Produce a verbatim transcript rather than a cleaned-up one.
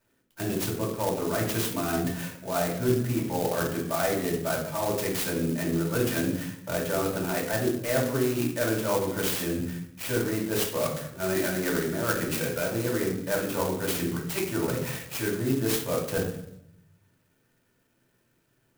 And it's a book called The Righteous Mind, Why Good People Are Divided by Politics and, and Religion by Jonathan Haidt. I think every evangelical Christian should read this book. I think, I think every American should, but I think every evangelical Christian particularly should read this book to